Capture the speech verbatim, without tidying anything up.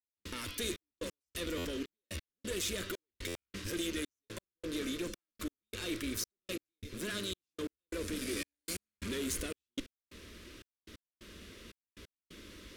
A ty, Evropou, budeš jako hlídej si o pondělí do pátku V I P vstupenky v ranní show Evropy dvě. Nejstarší